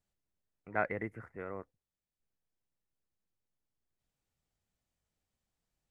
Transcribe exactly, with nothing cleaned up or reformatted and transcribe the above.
لا، يا ريت اختيارات.